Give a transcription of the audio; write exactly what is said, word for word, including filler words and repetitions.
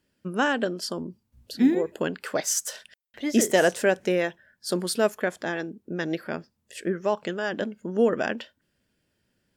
världen som, som mm. går på en quest. Precis. Istället för att det som hos Lovecraft är en människa ur vakenvärlden, från vår värld.